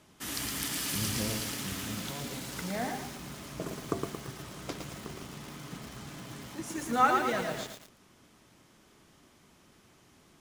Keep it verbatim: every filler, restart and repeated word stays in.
Here. This is not a village.